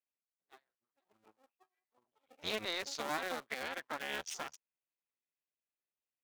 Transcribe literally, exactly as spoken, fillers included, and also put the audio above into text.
¿Tiene eso algo que ver con el sastre?